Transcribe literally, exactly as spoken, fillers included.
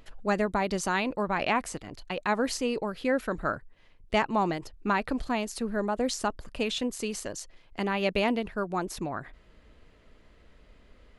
Whether by design or by accident, I ever see or hear from her, that moment my compliance to her mother's supplication ceases, and I abandon her once more.